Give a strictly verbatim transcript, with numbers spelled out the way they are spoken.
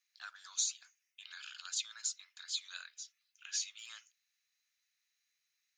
a Beocia en las relaciones entre ciudades, recibían